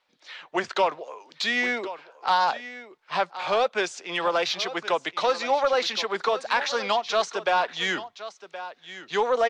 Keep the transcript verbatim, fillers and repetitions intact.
with God? Do you, God, uh, do you have uh, purpose in your relationship with God? Because your relationship with God is actually not just about you. Your relationship